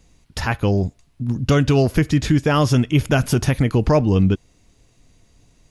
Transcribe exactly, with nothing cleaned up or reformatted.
tackle, don't do all fifty-two thousand if that's a technical problem, but